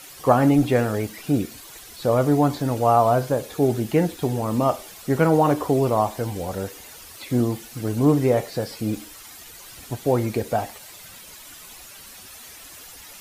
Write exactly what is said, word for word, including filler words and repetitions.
grinding generates heat. So every once in a while, as that tool begins to warm up, you're going to want to cool it off in water to remove the excess heat before you get back